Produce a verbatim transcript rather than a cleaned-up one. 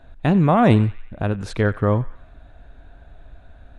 "And mine," added the Scarecrow.